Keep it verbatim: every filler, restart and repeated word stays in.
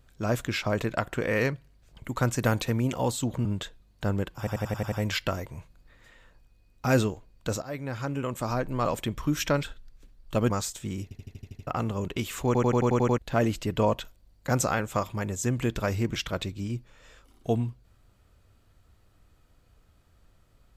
live geschaltet aktuell. Du kannst dir da einen Termin aussuchen und dann mit einsteigen. Also, das eigene Handeln und Verhalten mal auf den Prüfstand. Damit machst wie andere und ich vor, teile ich dir dort ganz einfach meine simple Drei-Hebel-Strategie, um